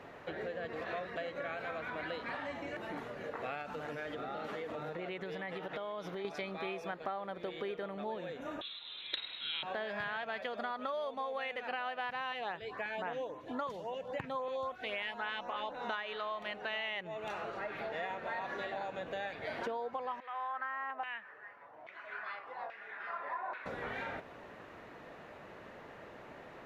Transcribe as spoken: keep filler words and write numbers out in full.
เคยทำอยู่กองไปจรานาวัสมันเลยว่าตัวนาจิปโตรีดีตัวนาจิปโตสวีเชงตีสมัตเป้าในประตูปีตัวหนึ่งมุ้ยเตอร์หายไปโจทนอนโน่โมเวเด็กเราไปได้ป่ะโน่โน่เตะมาปอบไดโลเมนเทนโจบอลโลนะป่ะ